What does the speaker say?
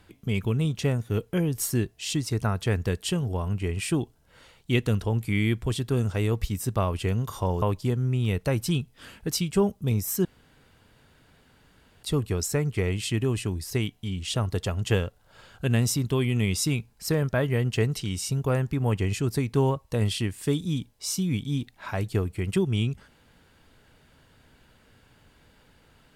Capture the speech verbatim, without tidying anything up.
美国内战和二次世界大战的阵亡人数，也等同于波士顿还有匹兹堡人口湮灭殆尽，而其中每四就有三人是六十五岁以上的长者。而男性多于女性，虽然白人整体新冠病末人数最多，但是非裔、西语裔还有原住民